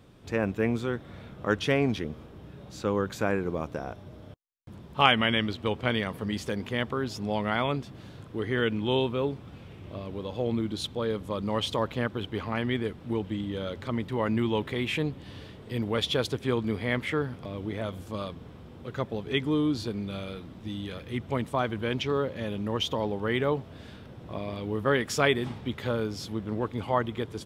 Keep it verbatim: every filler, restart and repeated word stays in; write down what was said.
ten. Things are, are changing, so we're excited about that. Hi, my name is Bill Penny. I'm from East End Campers in Long Island. We're here in Louisville uh, with a whole new display of uh, North Star campers behind me that will be uh, coming to our new location in West Chesterfield, New Hampshire. Uh, we have uh, a couple of igloos and uh, the uh, eight point five Adventurer and a North Star Laredo. Uh, we're very excited because we've been working hard to get this